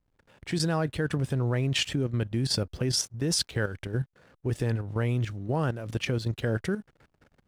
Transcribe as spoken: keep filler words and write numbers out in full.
Choose an allied character within range two of Medusa. Place this character within range one of the chosen character.